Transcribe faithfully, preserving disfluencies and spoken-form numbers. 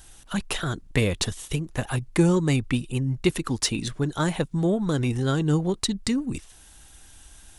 I can't bear to think that a girl may be in difficulties when I have more money than I know what to do with.